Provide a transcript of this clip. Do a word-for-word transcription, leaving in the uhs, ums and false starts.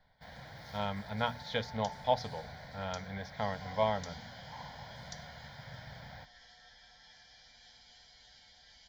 Um, and that's just not possible um, in this current environment.